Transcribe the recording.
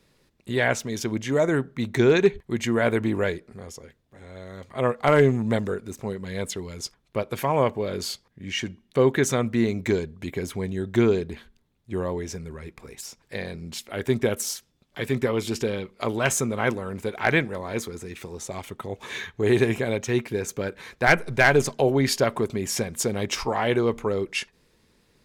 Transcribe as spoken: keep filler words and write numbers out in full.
He asked me, he said, would you rather be good or would you rather be right? And I was like, uh, I don't I don't even remember at this point what my answer was. But the follow-up was, you should focus on being good, because when you're good, you're always in the right place. And I think that's I think that was just a, a lesson that I learned that I didn't realize was a philosophical way to kind of take this. But that that has always stuck with me since. And I try to approach